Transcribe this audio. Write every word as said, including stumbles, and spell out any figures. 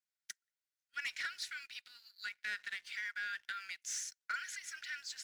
when it comes from people like that that I care about, um, it's honestly sometimes just